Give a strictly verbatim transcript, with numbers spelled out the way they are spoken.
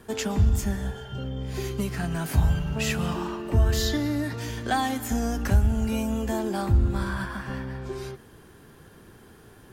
种子，你看那风说果实来自耕耘的浪漫。